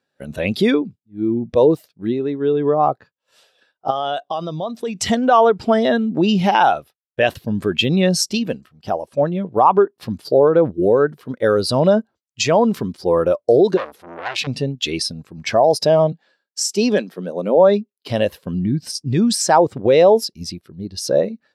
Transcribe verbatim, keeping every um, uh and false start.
And thank you. You both really, really rock. Uh, on the monthly ten dollars plan, we have Beth from Virginia, Stephen from California, Robert from Florida, Ward from Arizona, Joan from Florida, Olga from Washington, Jason from Charlestown, Stephen from Illinois, Kenneth from New, New South Wales, easy for me to say,